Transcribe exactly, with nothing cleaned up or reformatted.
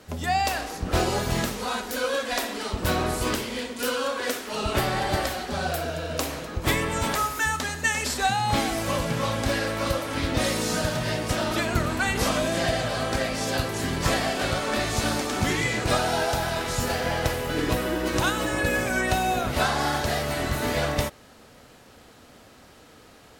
Yes! Oh, you are good and your mercy endureth forever. People from every nation, oh, from every nation and tongue, generation, from generation to generation, we worship you. Hallelujah! Hallelujah!